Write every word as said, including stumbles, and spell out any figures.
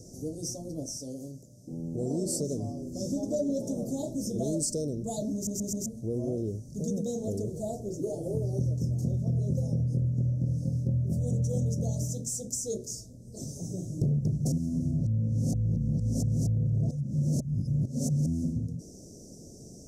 Do you have any songs about Satan? Where were you sitting? Why think the band Leftover Crack was about? Where were you standing? Where were you? You think the band Leftover Crack was about? Yeah, I really like that song. If you want to join us, dial six six six.